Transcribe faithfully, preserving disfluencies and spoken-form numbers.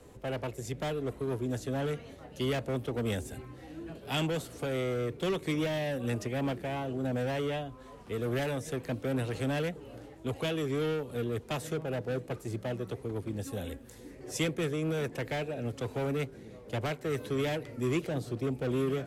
para participar en los Juegos Binacionales que ya pronto comienzan. Ambos, fue, todos los que hoy día le entregamos acá alguna medalla, eh, lograron ser campeones regionales, los cuales dio el espacio para poder participar de estos Juegos Binacionales. Siempre es digno de destacar a nuestros jóvenes que aparte de estudiar, dedican su tiempo libre